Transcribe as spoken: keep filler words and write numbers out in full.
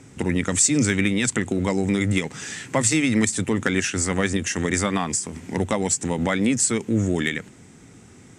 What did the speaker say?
Сотрудников СИН завели несколько уголовных дел. По всей видимости, только лишь из-за возникшего резонанса. Руководство больницы уволили.